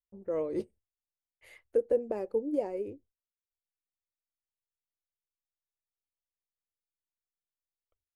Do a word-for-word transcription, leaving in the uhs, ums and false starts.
Rồi, tôi tin bà cũng vậy.